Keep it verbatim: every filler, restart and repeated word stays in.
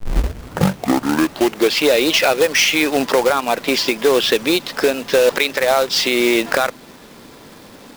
putut găsi aici. Avem și un program artistic deosebit, când printre alții Carp